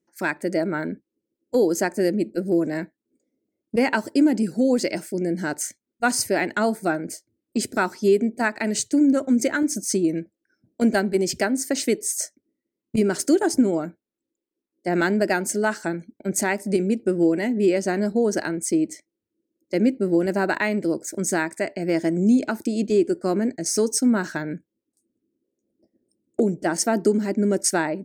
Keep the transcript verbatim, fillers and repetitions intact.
fragte der Mann. »Oh«, sagte der Mitbewohner. »Wer auch immer die Hose erfunden hat, was für ein Aufwand. Ich brauche jeden Tag eine Stunde, um sie anzuziehen. Und dann bin ich ganz verschwitzt. Wie machst du das nur?« Der Mann begann zu lachen und zeigte dem Mitbewohner, wie er seine Hose anzieht. Der Mitbewohner war beeindruckt und sagte, er wäre nie auf die Idee gekommen, es so zu machen. Und das war Dummheit Nummer zwei,